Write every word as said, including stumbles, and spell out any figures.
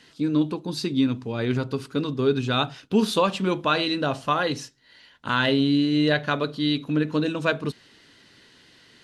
que eu não tô conseguindo, pô. Aí eu já tô ficando doido já. Por sorte, meu pai, ele ainda faz. Aí acaba que, como ele, quando ele não vai pro